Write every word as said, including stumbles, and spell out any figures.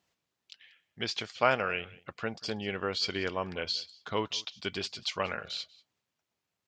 Mister Flannery, a Princeton University alumnus, coached the distance runners.